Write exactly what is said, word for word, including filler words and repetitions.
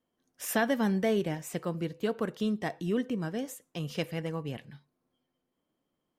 Sá de Bandeira se convirtió por quinta y última vez en jefe de gobierno.